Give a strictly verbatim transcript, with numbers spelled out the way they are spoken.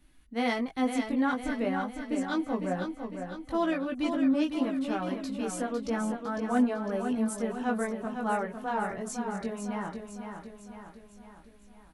Then, as he could not prevail, his uncle wrote, told her it would be the making of Charlie to be settled down on one young lady instead of hovering from flower to flower as he was doing now.